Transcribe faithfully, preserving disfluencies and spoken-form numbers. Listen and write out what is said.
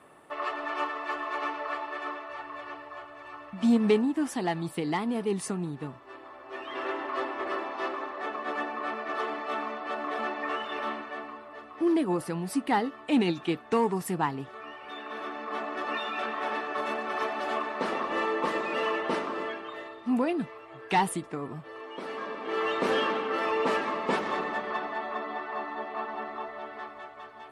Bienvenidos a la miscelánea del sonido. Un negocio musical en el que todo se vale. Bueno, casi todo.